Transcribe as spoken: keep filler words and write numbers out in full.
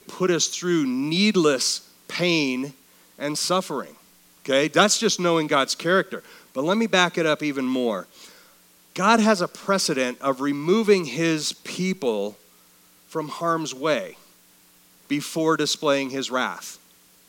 put us through needless pain and suffering. Okay, that's just knowing God's character. But let me back it up even more. God has a precedent of removing his people from harm's way before displaying his wrath.